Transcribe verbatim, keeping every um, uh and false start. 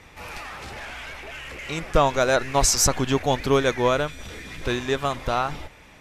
Então, galera, nossa, sacudiu o controle agora pra ele levantar.